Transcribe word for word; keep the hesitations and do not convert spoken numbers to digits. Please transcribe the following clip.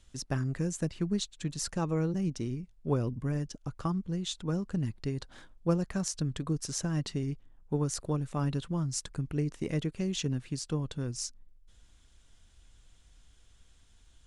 His bankers that he wished to discover a lady, well-bred, accomplished, well-connected, well-accustomed to good society, who was qualified at once to complete the education of his daughters.